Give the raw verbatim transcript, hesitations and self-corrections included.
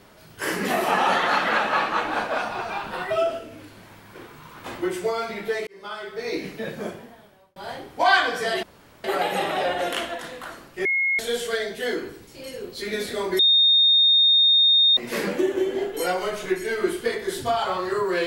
Which one do you think it might be? One. One, exactly. Right. This ring two. Two. See, this is going to be. What I want you to do is pick the spot on your ring.